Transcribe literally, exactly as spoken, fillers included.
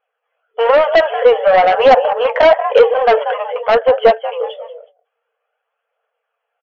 L'ús del sisè a la via pública és un dels principals objectius.